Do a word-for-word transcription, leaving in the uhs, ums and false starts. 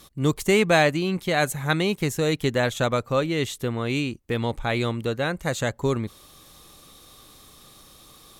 نکته بعدی این که از همه کسایی که در شبکه‌های اجتماعی به ما پیام دادن تشکر می‌کنم.